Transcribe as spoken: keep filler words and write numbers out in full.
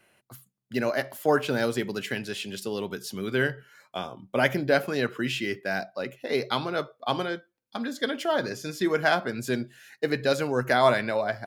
you know, fortunately I was able to transition just a little bit smoother. Um, but I can definitely appreciate that. Like, hey, I'm going to, I'm going to, I'm just going to try this and see what happens. And if it doesn't work out, I know I,